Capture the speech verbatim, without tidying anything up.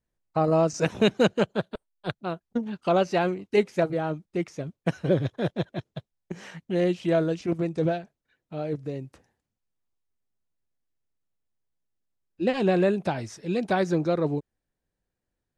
خلاص. خلاص يا عم، تكسب يا عم تكسب. ماشي، يلا شوف انت بقى. اه ابدأ انت. لا لا لا، اللي انت عايز اللي انت عايز نجربه.